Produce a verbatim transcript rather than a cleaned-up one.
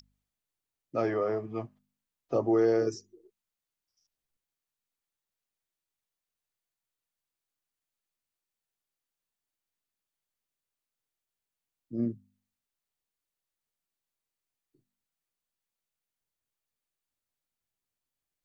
ايوه ايوه بالظبط. طب و مم.